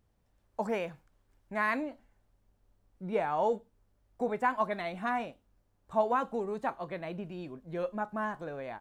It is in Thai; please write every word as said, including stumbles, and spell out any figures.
โอเคงั้นเดี๋ยวกูไปจ้างออร์แกไนซ์ให้เพราะว่ากูรู้จักออร์แกไนซ์ดีๆอยู่เยอะมากๆเลยอะ